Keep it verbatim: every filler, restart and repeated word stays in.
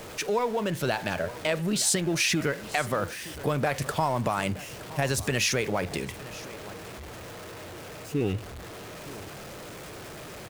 or a woman for that matter. Every single shooter ever, going back to Columbine, has just been a straight white dude. Hmm.